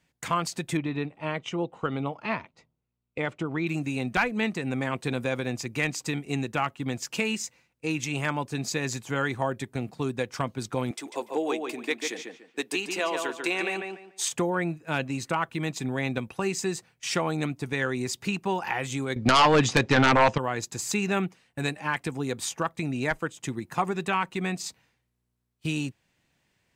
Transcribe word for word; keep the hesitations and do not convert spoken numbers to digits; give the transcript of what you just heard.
constituted an actual criminal act. After reading the indictment and the mountain of evidence against him in the documents case, A G Hamilton says it's very hard to conclude that Trump is going to avoid, avoid conviction. conviction. The, the details, details are damning. damning. Storing uh, these documents in random places, showing them to various people as you acknowledge that they're not authorized to see them, and then actively obstructing the efforts to recover the documents. He